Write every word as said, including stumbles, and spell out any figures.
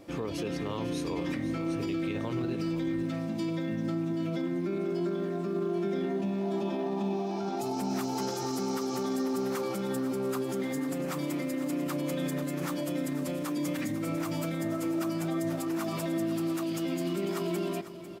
process now, so, so you get on with it.